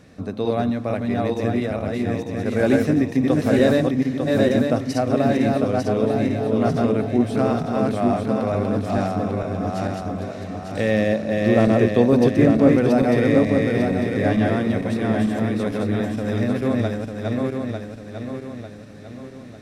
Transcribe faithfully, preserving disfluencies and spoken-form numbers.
de todo el año para que en este día se realicen distintos talleres, distintas charlas y sobre todo una acción repulsa contra la violencia machista. Durante todo este tiempo es verdad que de año a año pues año esa violencia de género,